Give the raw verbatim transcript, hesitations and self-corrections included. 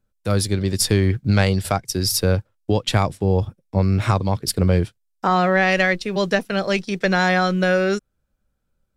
those are going to be the two main factors to watch out for on how the market's going to move. All right, Archie, we'll definitely keep an eye on those.